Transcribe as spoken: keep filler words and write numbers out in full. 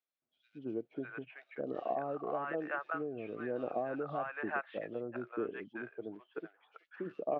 Düzelir çünkü yani ailelerden düşünemiyorum. Yani aile her şeydir. Ben öncelikle bunu söylemek istiyorum. Kimse